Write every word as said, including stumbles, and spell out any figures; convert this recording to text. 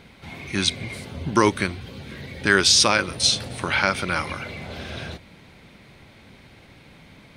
is broken. There is silence for half an hour.